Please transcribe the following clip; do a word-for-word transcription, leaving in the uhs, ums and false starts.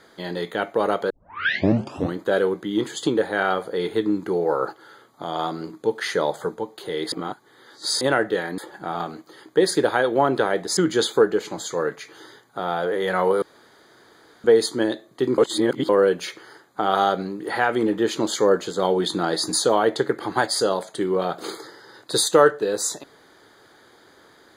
And it got brought up at one point that it would be interesting to have a hidden door um, bookshelf or bookcase in our den, um, basically to hide, one, to hide the two, just for additional storage. Uh, you know, basement, didn't go to storage. Um, having additional storage is always nice, and so I took it upon myself to uh, to start this.